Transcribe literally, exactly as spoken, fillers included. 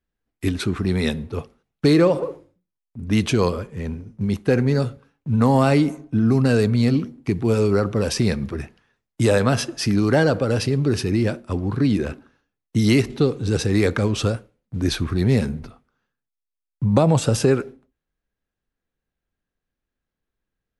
el sufrimiento. Pero, dicho en mis términos, no hay luna de miel que pueda durar para siempre. Y además, si durara para siempre, sería aburrida. Y esto ya sería causa de sufrimiento. Vamos a hacer